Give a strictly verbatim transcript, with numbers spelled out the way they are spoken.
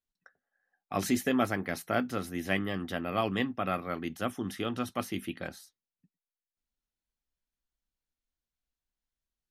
Els sistemes encastats es dissenyen generalment per a realitzar funcions específiques.